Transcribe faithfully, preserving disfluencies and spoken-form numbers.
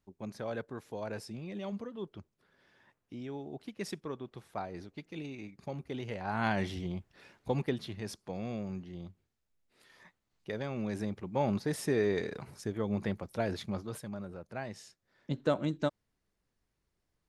Quando você olha por fora assim, ele é um produto. E o, o que que esse produto faz? O que que ele, como que ele reage? Como que ele te responde? Quer ver um exemplo bom? Não sei se você, você viu algum tempo atrás, acho que umas duas semanas atrás. Então, então